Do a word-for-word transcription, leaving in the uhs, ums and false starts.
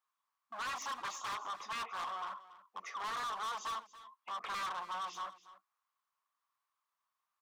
Wezen bestaat in twee vormen, het gewone wezen en klare wezen.